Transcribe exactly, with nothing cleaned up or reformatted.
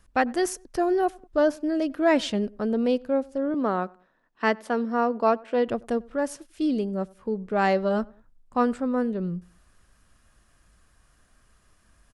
But this tone of personal aggression on the maker of the remark had somehow got rid of the oppressive feeling of Hoopdriver contra mundum.